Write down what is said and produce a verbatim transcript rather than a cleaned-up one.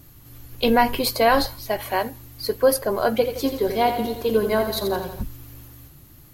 Emma Küsters, sa femme, se pose comme objectif de réhabiliter l'honneur de son mari.